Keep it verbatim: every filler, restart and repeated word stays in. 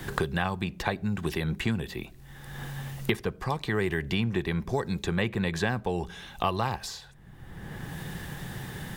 could now be tightened with impunity. If the procurator deemed it important to make an example, alas,